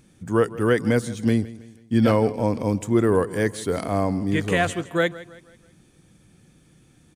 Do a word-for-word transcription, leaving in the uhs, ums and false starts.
direct, direct message me, you know, on, on Twitter or X. Um, Get Cast with Greg.